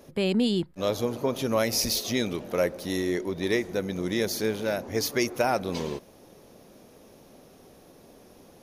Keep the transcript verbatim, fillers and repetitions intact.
P M I. Nós vamos continuar insistindo para que o direito da minoria seja respeitado no